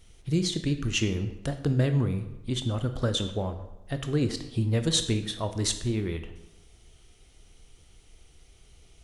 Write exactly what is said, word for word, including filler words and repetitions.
It is to be presumed that the memory is not a pleasant one. At least he never speaks of this period.